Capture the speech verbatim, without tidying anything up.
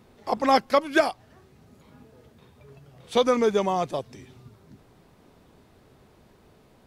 अपना कब्जा सदन में जमात आती है।